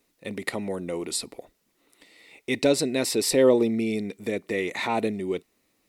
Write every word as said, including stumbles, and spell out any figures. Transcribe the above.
and become more noticeable. It doesn't necessarily mean that they had a new